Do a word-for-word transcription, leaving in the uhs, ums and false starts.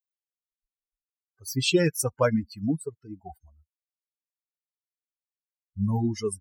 Посвящается памяти Моцарта и Гофмана. Но ужас